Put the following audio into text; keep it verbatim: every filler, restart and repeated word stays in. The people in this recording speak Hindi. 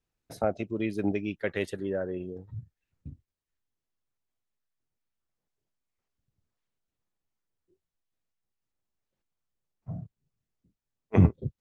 साथ ही पूरी जिंदगी कटे चली जा रही है।